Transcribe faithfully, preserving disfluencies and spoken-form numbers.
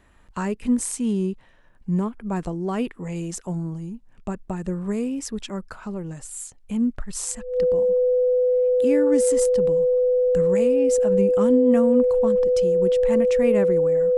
I can see not by the light rays only, but by the rays which are colorless, imperceptible, irresistible, the rays of the unknown quantity which penetrate everywhere,